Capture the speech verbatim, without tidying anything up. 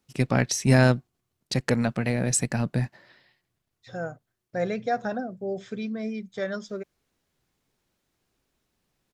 के पार्ट्स, या चेक करना पड़ेगा वैसे कहाँ पे? अच्छा, पहले क्या था ना, वो फ्री में ही चैनल्स वगैरह